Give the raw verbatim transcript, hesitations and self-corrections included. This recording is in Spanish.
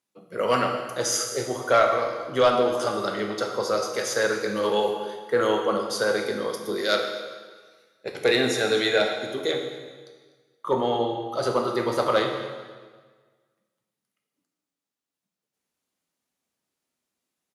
Pero bueno, es, es buscar, yo ando buscando también muchas cosas que hacer, que nuevo, que nuevo conocer y que nuevo estudiar, experiencias de vida. ¿Y tú qué? ¿Cómo, hace cuánto tiempo estás por ahí?